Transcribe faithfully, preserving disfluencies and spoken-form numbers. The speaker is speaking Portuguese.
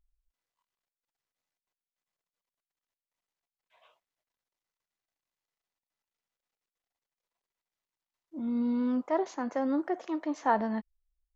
Hum, interessante, eu nunca tinha pensado, né?